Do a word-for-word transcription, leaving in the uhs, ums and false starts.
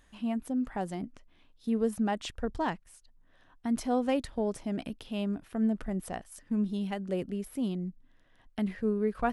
handsome present, he was much perplexed, until they told him it came from the princess whom he had lately seen, and who requested